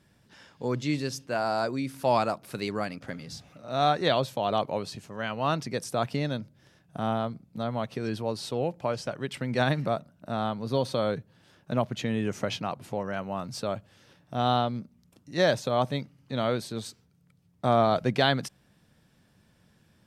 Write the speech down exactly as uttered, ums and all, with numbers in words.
Or did you just, uh, were you fired up for the reigning premiers? Uh, yeah, I was fired up, obviously, for round one to get stuck in. And um, no, my Achilles was sore post that Richmond game, but um, was also an opportunity to freshen up before round one. So, um, yeah, so I think, you know, it's just uh, the game. It's